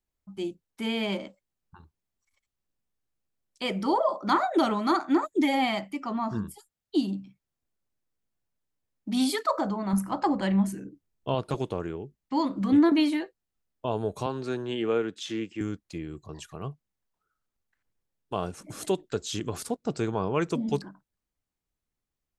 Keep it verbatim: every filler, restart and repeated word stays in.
って言って、え、どう、なんだろうな、なんで、てかまあ普通に、美女とかどうなんすか？会ったことあります？あ、会ったことあるよ。ど、どんな美女？あ、もう完全にいわゆる地域牛っていう感じかな。まあ、ふ太ったち、まあ、太ったというか、まあ、割とぽ、なんか、